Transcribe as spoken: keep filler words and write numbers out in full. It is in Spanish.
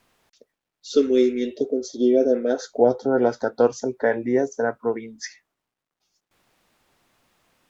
Su movimiento consiguió además cuatro de las catorce alcaldías de la provincia.